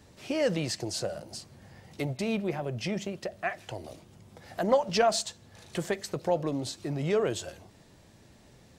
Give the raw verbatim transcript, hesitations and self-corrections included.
hear these concerns. Indeed, we have a duty to act on them, and not just to fix the problems in the Eurozone,